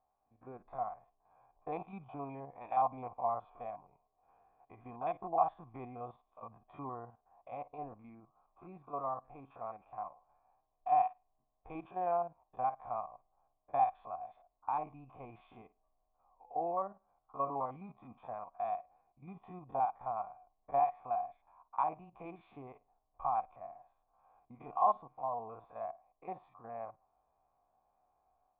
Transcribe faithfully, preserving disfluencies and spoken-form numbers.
good times. Thank you, Junior and Albion Farms family. If you'd like to watch the videos of the tour and interview, please go to our Patreon account at patreon.com backslash IDKshit, or go to our YouTube channel at youtube.com backslash IDKshit podcast. You can also follow us at Instagram